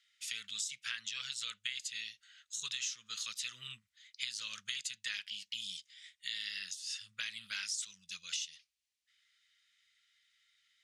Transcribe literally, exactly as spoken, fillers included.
فردوسی پنجاه هزار بیت خودش رو به خاطر اون هزار بیت دقیقی بر این وضع سروده باشه.